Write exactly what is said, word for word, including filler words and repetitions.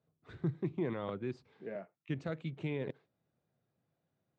you know, this yeah. Kentucky can't